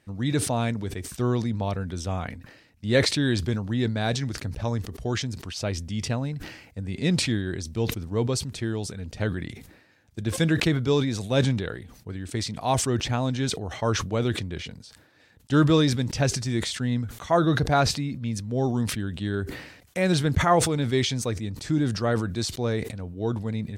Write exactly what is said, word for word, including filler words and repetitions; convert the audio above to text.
redefined with a thoroughly modern design. The exterior has been reimagined with compelling proportions and precise detailing, and the interior is built with robust materials and integrity. The Defender capability is legendary, whether you're facing off-road challenges or harsh weather conditions. Durability has been tested to the extreme, cargo capacity means more room for your gear, and there's been powerful innovations like the intuitive driver display and award-winning